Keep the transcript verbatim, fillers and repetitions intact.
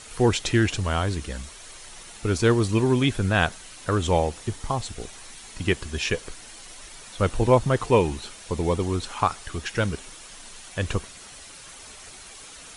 forced tears to my eyes again. But as there was little relief in that, I resolved, if possible, to get to the ship. So I pulled off my clothes, for the weather was hot to extremity, and took them.